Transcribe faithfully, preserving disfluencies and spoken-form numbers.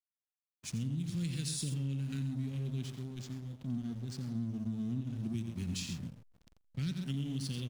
شما میخوای حس حال انبیا رو داشته باشی و تو مجلس امیرالمومنین اهل بیت بنشینی. بعد امام صادق